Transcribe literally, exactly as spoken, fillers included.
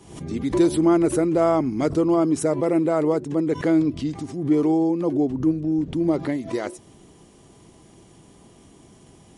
dibite sumana sanda matano a misa baranda alwati banda kan kiti fubero na gobu dumbu tuma kan itiasi